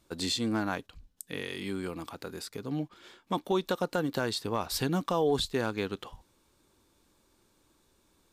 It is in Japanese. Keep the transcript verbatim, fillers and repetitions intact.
自信がないというような方ですけども、まあ、こういった方に対しては背中を押してあげると